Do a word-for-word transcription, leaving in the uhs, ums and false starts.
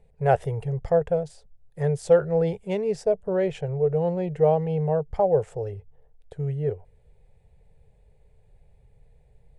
Nothing can part us, and certainly any separation would only draw me more powerfully to you.